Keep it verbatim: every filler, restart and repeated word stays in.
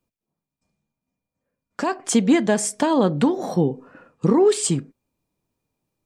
Как тебе достало духу, Руси,